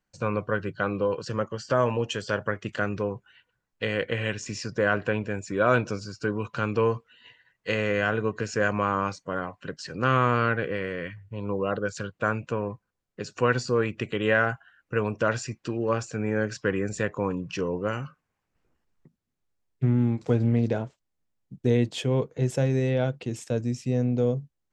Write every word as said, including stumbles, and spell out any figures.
estando practicando, se me ha costado mucho estar practicando eh, ejercicios de alta intensidad, entonces estoy buscando eh, algo que sea más para flexionar, eh, en lugar de hacer tanto esfuerzo. Y te quería preguntar si tú has tenido experiencia con yoga. Mm, pues mira, de hecho, esa idea que estás diciendo